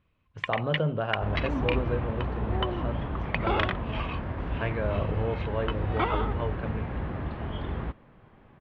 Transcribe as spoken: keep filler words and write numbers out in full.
بس عامة بح- بحس برضه زي ما قلت إن هو حد بدأ في حاجة وهو صغير وهو حاببها وكمل فيها.